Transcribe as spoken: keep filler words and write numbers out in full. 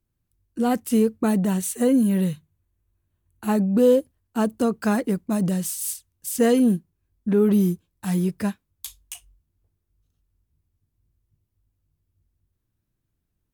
Láti padà sẹ́yìn rẹ̀, a gbé atọ́ka ìpadà-sẹ́yìn lórí àyíká.